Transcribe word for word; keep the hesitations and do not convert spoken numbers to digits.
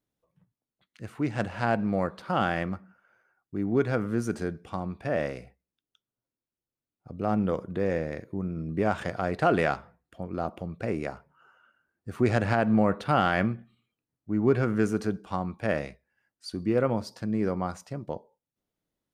If we had had more time, we would have visited Pompeii. Hablando de un viaje a Italia, la Pompeia. If we had had more time, we would have visited Pompeii. Si hubiéramos tenido más tiempo,